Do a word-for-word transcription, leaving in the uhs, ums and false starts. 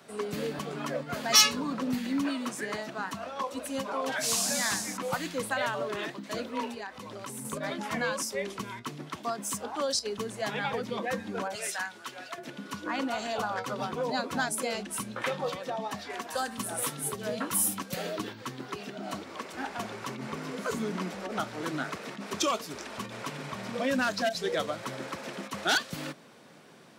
Like mood mmiri zeba. Itinye to onya. Ọ dị ka sala alo pụta every year plus right now so. But oto she dozi ana obi wise. I na hela wa baba. Na say God is strength. Na kolena. Church. Onye na-acha gaba. Ha?